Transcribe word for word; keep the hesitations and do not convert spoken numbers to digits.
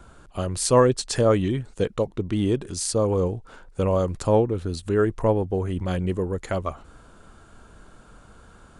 I am sorry to tell you that Doctor Beard is so ill that I am told it is very probable he may never recover.